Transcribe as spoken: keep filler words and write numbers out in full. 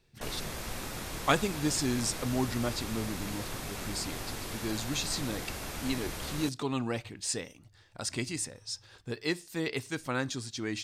I think this is a more dramatic moment than most people appreciated, because Rishi Sunak, you know, he has gone on record saying, as Katie says, that if the, if the financial situation